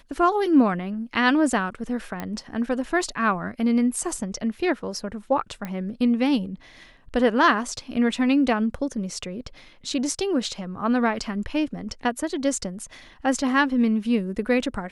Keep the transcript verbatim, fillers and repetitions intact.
The following morning, Anne was out with her friend, and for the first hour in an incessant and fearful sort of watch for him, in vain. But at last, in returning down Pulteney Street, she distinguished him on the right-hand pavement at such a distance as to have him in view the greater part